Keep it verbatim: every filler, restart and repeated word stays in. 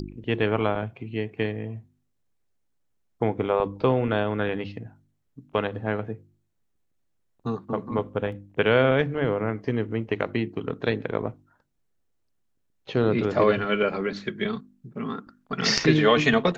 que quiere verla, que, que, que- como que lo adoptó una, una alienígena. Ponele, algo así. Va, va por ahí. Pero es nuevo, ¿no? Tiene veinte capítulos, treinta capaz. Yo lo Y tuve está que bueno verlo al principio. Pero, bueno, qué sé yo, Sí, oye, ¿no?